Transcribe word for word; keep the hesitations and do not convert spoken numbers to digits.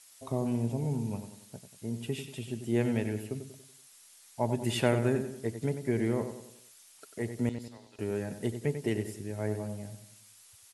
kalmıyor, tamam mı? Yani çeşit çeşit yem veriyorsun. Abi dışarıda ekmek görüyor. Ekmek saldırıyor yani. Ekmek delisi bir hayvan yani.